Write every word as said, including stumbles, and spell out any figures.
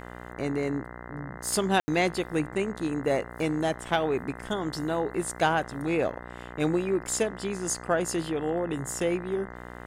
and then somehow magically thinking that, and that's how it becomes. No, it's God's will. And when you accept Jesus Christ as your Lord and Savior,